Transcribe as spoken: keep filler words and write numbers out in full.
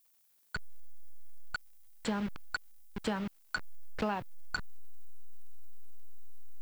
jump, jump, clap.